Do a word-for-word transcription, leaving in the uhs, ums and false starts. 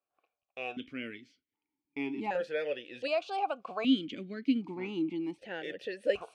on the prairies. And his yeah. personality is... We actually have a grange, a working grange in this town, which is, like,